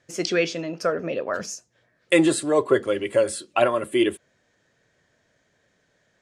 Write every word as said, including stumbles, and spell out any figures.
situation and sort of made it worse. And just real quickly, because I don't want to feed a